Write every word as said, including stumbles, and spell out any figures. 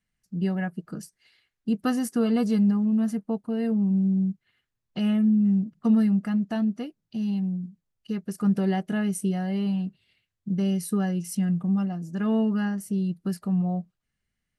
biográficos. Y pues estuve leyendo uno hace poco de un, em, como de un cantante em, que pues contó la travesía de, de su adicción como a las drogas y pues como